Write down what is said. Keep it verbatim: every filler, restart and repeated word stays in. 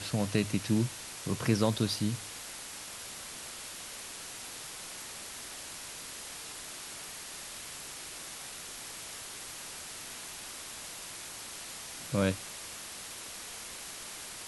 sont en tête et tout, représente aussi. Ouais.